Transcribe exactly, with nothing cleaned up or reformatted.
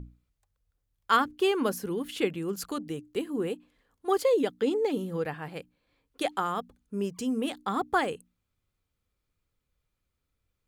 आपके मसरूफ शेड्यूल्स को देखते हुए, मुझे यकीन नहीं हो रहा है कि आप मीटिंग में आ पाए।